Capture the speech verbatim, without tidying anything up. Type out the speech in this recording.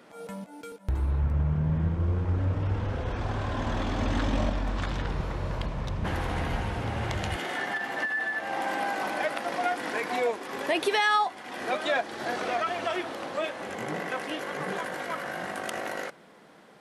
Dankjewel. Dank je.